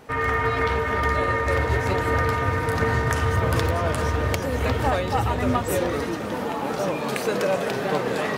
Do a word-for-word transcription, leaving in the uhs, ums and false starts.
Tak fajnie, że